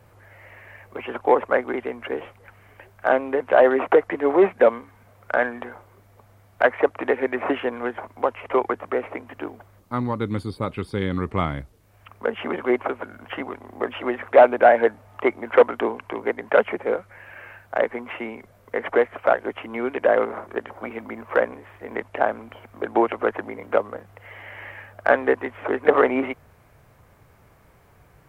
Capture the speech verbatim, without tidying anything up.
which is, of course, my great interest, and that I respected her wisdom and accepted that her decision was what she thought was the best thing to do. And what did Missus Thatcher say in reply? Well, she was grateful. For, she was, well, she was glad that I had taken the trouble to, to get in touch with her. I think she expressed the fact that she knew that I that we had been friends in the times that both of us had been in government, and that it was never an easy